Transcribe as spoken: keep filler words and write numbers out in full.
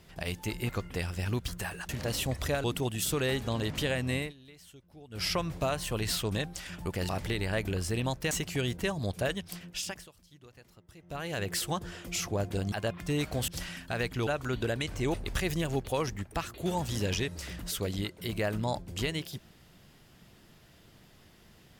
a été hélicoptère vers l'hôpital. Consultation préalable autour du soleil dans les Pyrénées. Les secours ne chôment pas sur les sommets. L'occasion de rappeler les règles élémentaires de sécurité en montagne. Chaque sortie doit être préparée avec soin. Choix d'un nid adapté, consulté avec le valable de la météo et prévenir vos proches du parcours envisagé. Soyez également bien équipés.